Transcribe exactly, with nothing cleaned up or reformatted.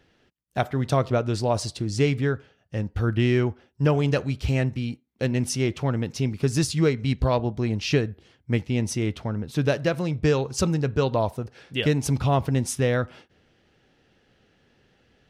After we talked about those losses to Xavier and Purdue, knowing that we can be an N C double A tournament team, because this U A B probably and should make the N C double A tournament. So that definitely build something to build off of, yeah. Getting some confidence there.